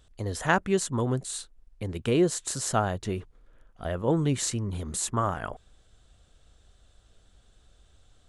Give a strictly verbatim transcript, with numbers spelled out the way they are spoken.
In his happiest moments, in the gayest society, I have only seen him smile.